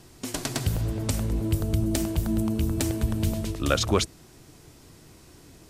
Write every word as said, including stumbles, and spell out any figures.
Les qüestions